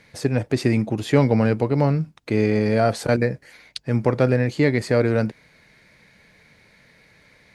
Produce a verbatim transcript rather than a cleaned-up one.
hacer una especie de incursión como en el Pokémon, que ah, sale en un portal de energía que se abre durante